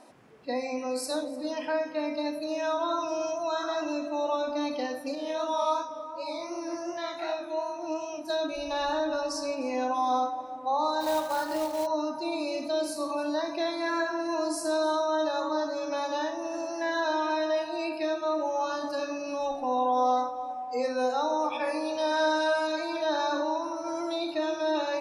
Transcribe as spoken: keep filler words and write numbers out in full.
كي نسبحك كثيرا ونذكرك كثيرا إنك كنت بنا بصيرا قال قد أوتيت سؤلك يا موسى ولقد مننا عليك مرة أخرى إذ أوحينا